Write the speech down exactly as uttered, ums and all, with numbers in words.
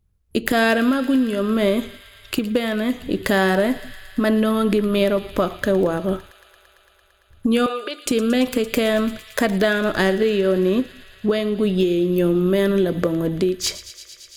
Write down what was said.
I kare ma gunyumme ki bene i kare ma nongo gimito poke woko nyom bitimme keken ka dano aryo ni weng guyeyo nyom meno labongo dic.